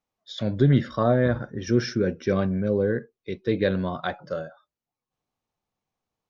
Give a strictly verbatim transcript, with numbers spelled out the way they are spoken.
Son demi-frère Joshua John Miller est également acteur.